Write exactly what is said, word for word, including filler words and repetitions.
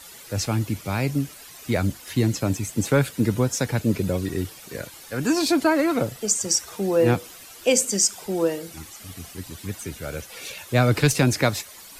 Das waren die beiden, die am vierundzwanzigsten zwölften Geburtstag hatten, genau wie ich. Ja. Aber das ist schon total irre. Ist das cool. Ja. Ist das cool. Ja, das ist wirklich witzig, war das. Ja, aber Christian, es gab